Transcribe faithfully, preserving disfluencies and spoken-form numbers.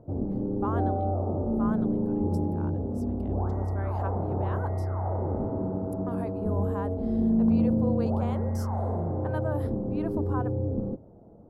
finally, finally got into the garden this weekend, which I was very happy about. I hope you all had a beautiful weekend. Another beautiful part of